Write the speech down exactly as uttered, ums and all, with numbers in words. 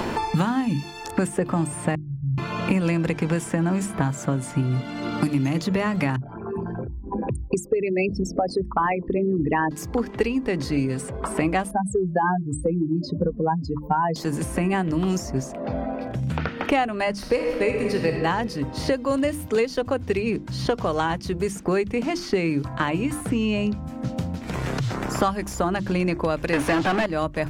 Vai, você consegue. E lembra que você não está sozinho. Unimed B H. Experimente o Spotify Premium grátis por trinta dias, sem gastar seus dados, sem limite para pular de faixas e sem anúncios. Quer um match perfeito de verdade? Chegou Nestlé Chocotrio, chocolate, biscoito e recheio. Aí sim, hein? Só Rexona Clínico apresenta a melhor performance